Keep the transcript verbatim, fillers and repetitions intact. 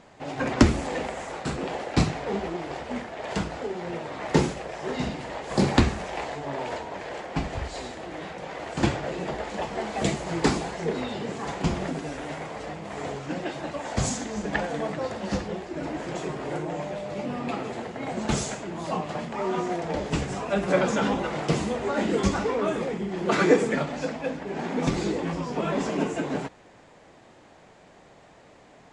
ありがとうございました。そうですか。